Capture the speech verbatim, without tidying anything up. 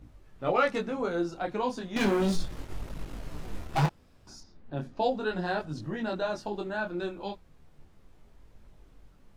Now what I could do is, I could also use a and fold it in half, this green hadas, fold it in half, and then all